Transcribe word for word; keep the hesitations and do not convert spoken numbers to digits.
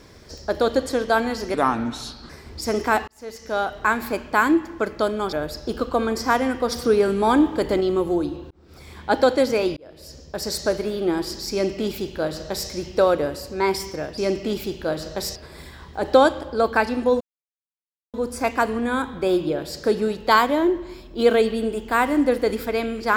a totes les dones grans, les que han fet tant per tots nosaltres i que començaren a construir el món que tenim avui. A totes elles, a les padrines, científiques, escriptores, mestres, científiques, a tot el que hagin volgut ser cada una d'elles, que lluitaren i reivindicaren des de diferents